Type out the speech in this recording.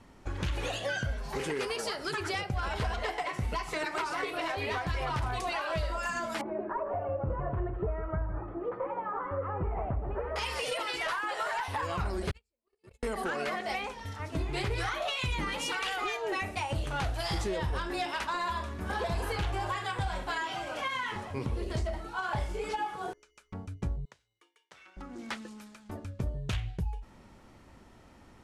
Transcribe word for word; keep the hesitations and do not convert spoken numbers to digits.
Tanisha, look at Jaguar. That's your call. Keep it happy. Keep it real. I'm here. Uh, yeah, you said I know her like five years. Oh, she don't.